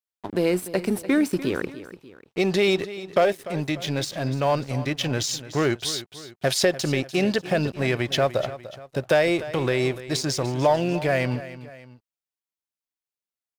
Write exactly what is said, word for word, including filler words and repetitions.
There's a conspiracy theory. Indeed, both Indigenous and non-Indigenous groups have said to me independently of each other that they believe this is a long game